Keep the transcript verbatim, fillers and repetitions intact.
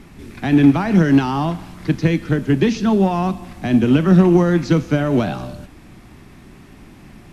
and invite her now to take her traditional walk and deliver her words of farewell.